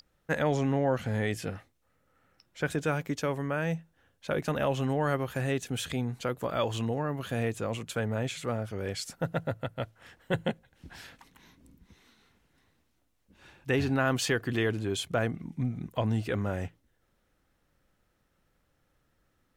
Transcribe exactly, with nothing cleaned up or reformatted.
Elsenor geheten. Zegt dit eigenlijk iets over mij? Zou ik dan Elsenor hebben geheten misschien? Zou ik wel Elsenor hebben geheten als er twee meisjes waren geweest? Deze naam circuleerde dus bij Aniek en mij.